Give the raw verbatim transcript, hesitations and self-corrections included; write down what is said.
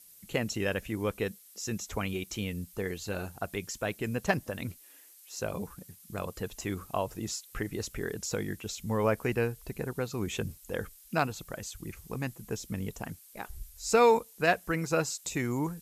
can see that if you look at since twenty eighteen, there's a, a big spike in the tenth inning. So relative to all of these previous periods. So you're just more likely to, to get a resolution there. Not a surprise. We've lamented this many a time. Yeah. So that brings us to